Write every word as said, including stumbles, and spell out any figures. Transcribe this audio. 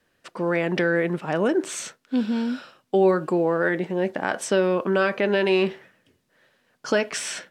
grandeur and violence mm-hmm. or gore or anything like that. So I'm not getting any clicks